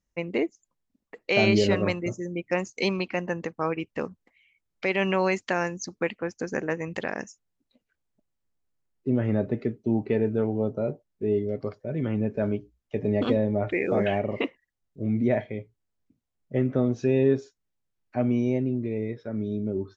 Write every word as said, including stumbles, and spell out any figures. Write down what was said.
Méndez. Eh, También lo Shawn Mendes conozco. es mi, can- eh, mi cantante favorito, pero no estaban súper costosas las entradas. Imagínate que tú que eres de Bogotá te iba a costar. Imagínate a mí que tenía que además Peor. pagar un viaje. Entonces, a mí en inglés, a mí me gusta.